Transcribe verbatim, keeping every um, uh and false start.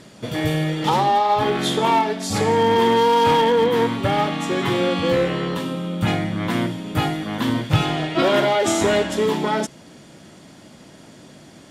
I tried so not to give in, but I said to myself,